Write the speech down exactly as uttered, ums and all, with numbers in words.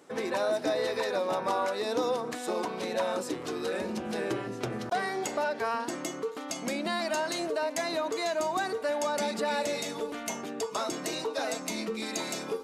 Mira callejera, mamá, óyelo, son miradas imprudentes. Ven pa' acá, mi negra linda, que yo quiero verte guarachar. Mandinga y kikiribu.